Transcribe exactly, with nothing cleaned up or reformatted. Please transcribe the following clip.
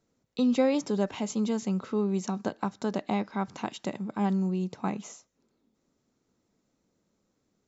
Injuries to the passengers and crew resulted after the aircraft touched the runway twice.